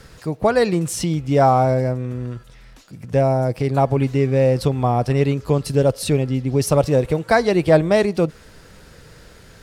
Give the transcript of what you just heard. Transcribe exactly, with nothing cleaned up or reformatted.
Qual è l'insidia um, da, che il Napoli deve insomma tenere in considerazione di, di questa partita? Perché è un Cagliari che ha il merito